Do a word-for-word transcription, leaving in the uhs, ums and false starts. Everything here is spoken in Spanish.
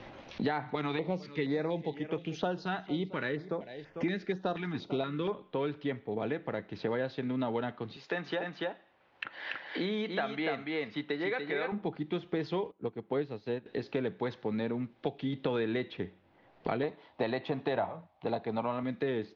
Ya, bueno, dejas que hierva un poquito tu salsa y para esto tienes que estarle mezclando todo el tiempo, ¿vale? Para que se vaya haciendo una buena consistencia. Y, y también, también, si te llega si te a quedar llega... un poquito espeso, lo que puedes hacer es que le puedes poner un poquito de leche, ¿vale? De leche entera, de la que normalmente